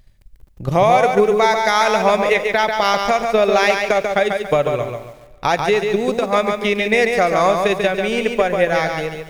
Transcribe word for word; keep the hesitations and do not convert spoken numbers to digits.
घर घुरबा काल हम एकटा पाथर सँ लागि कऽ खसि पड़लहुँ, आ जे दूध हम किनने छलहुँ से जमीन पर हेरा गेल।